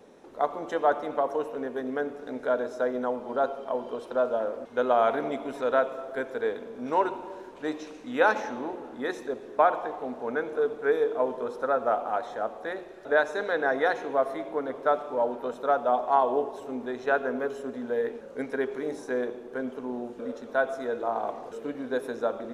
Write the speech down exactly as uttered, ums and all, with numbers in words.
Acum ceva timp a fost un eveniment în care s-a inaugurat autostrada de la Râmnicu Sărat către nord. Deci Iașiul este parte componentă pe autostrada A șapte. De asemenea, Iașiul va fi conectat cu autostrada A opt. Sunt deja demersurile întreprinse pentru licitație la studiu de fezabilitate.